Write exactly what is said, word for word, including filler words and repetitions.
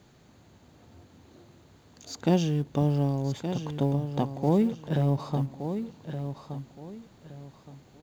скажи пожалуйста кто такой элха